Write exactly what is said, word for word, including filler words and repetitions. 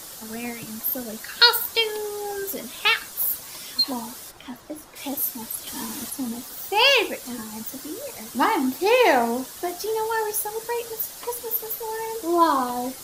wearing silly costumes and hats. Well, because it's Christmas time. It's one of my favorite times of the year. Mine too. But do you know why we celebrate this Christmas, Miss Lauren? Why?